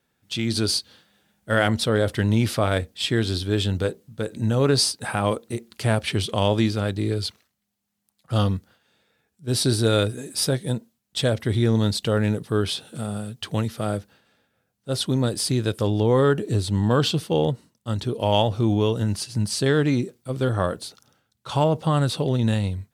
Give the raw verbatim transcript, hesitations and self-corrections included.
Jesus, or I'm sorry, after Nephi shares his vision, but but notice how it captures all these ideas. Um, this is a second chapter, Helaman, starting at verse uh, twenty-five. Thus we might see that the Lord is merciful unto all who will in sincerity of their hearts call upon his holy name.